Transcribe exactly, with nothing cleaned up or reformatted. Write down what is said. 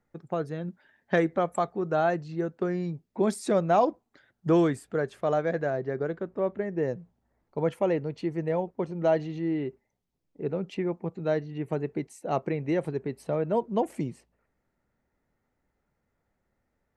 que eu tô fazendo é ir pra faculdade e eu tô em Constitucional dois, pra te falar a verdade. Agora que eu tô aprendendo. Como eu te falei, não tive nenhuma oportunidade de. Eu não tive a oportunidade de fazer petição, aprender a fazer petição. Eu não, não fiz.